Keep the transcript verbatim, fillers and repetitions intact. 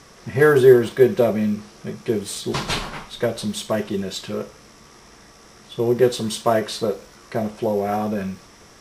Hare's ear is good dubbing. It gives, it's got some spikiness to it. So we'll get some spikes that kind of flow out, and